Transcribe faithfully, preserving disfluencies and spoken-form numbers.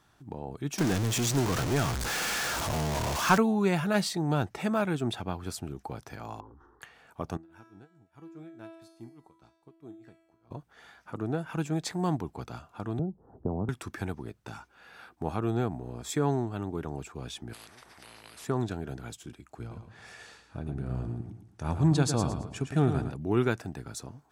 뭐 일주일 내내 쉬시는 거라면 어, 하루에 하나씩만 테마를 좀 잡아보셨으면 좋을 것 같아요. 어떤 하루는 하루 종일 난 집에서 뒹굴 거다. 그것도 의미가 있고요. 하루는 하루 종일 책만 볼 거다. 하루는 영화를 두 편 해보겠다. 뭐 하루는 뭐 수영하는 거 이런 거 좋아하시면 수영장 이런 데 갈 수도 있고요. 아니면 나 혼자서 쇼핑을 간다. 몰 같은 데 가서